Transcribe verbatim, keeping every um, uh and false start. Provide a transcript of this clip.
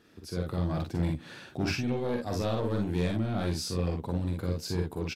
Kuciaka a Martiny Kušnírovej a zároveň vieme aj z komunikácie Kočnera